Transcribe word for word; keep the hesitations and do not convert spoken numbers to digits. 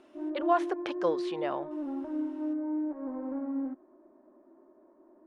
It was the pickles, you know.